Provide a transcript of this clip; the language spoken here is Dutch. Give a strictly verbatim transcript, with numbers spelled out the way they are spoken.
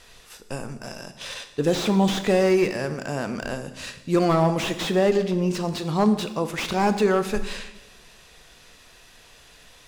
Um, uh, de Westermoskee, um, um, uh, jonge homoseksuelen die niet hand in hand over straat durven.